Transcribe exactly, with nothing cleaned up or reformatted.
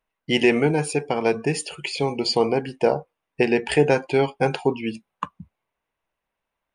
Il est menacé par la destruction de son habitat et les prédateurs introduits.